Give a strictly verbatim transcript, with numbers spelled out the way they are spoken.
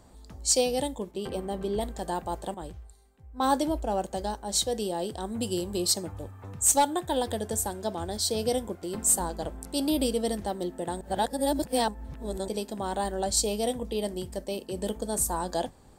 ശേഖരൻകുട്ടി എന്ന വില്ലൻ കഥാപാത്രമായി. മാധ്യമപ്രവർത്തക അശ്വതിയായി അംബികയും വേഷമിട്ടു. സ്വർണ്ണക്കള്ളക്കടത്ത് സംഘമാണ് ശേഖരൻകുട്ടിയും സാഗറും. പിന്നീട് ഇരുവരും തമ്മിൽ പിണങ്ങത്തിലേക്ക് മാറാനുള്ള ശേഖരൻകുട്ടിയുടെ നീക്കത്തെ എതിർക്കുന്ന സാഗർ